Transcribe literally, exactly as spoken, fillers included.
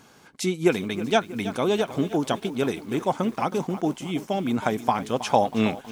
自二零零一年九一一恐怖襲擊以嚟，美國響打擊恐怖主義方面係犯咗錯誤。